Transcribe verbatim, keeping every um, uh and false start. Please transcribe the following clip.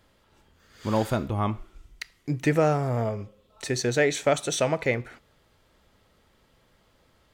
Hvornår fandt du ham? Det var til C S A's første sommercamp.